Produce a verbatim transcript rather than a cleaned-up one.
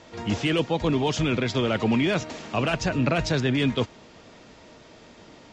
Y cielo poco nuboso en el resto de la comunidad. Habrá rachas de viento